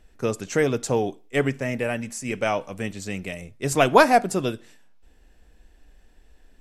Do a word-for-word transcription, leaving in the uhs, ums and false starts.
because the trailer told everything that I need to see about Avengers Endgame. It's like, what happened to the